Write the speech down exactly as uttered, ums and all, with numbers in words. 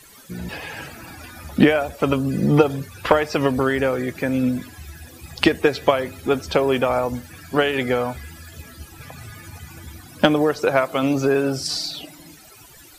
Yeah, for the the price of a burrito, you can get this bike that's totally dialed, ready to go. And the worst that happens is